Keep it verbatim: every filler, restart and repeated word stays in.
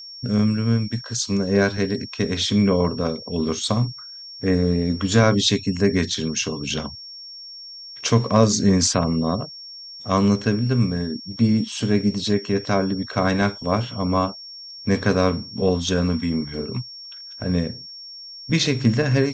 Ömrümün bir kısmını eğer hele ki eşimle orada olursam eee, güzel bir şekilde geçirmiş olacağım. Çok az insanla anlatabildim mi? Bir süre gidecek yeterli bir kaynak var ama ne kadar olacağını bilmiyorum. Hani bir şekilde her